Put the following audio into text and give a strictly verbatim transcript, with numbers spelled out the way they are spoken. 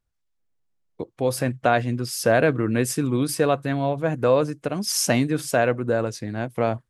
porcentagem do cérebro, nesse Lucy ela tem uma overdose e transcende o cérebro dela, assim, né? Pra